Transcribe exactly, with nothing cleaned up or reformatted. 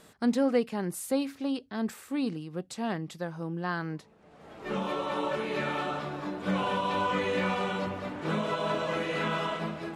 until they can safely and freely return to their homeland.